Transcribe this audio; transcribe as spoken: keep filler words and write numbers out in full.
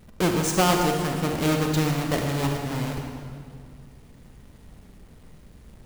It was far different from either journey that he often made.